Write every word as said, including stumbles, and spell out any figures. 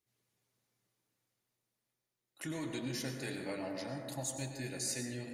Claude de Neufchâtel-Valangin transmettait la seigneurie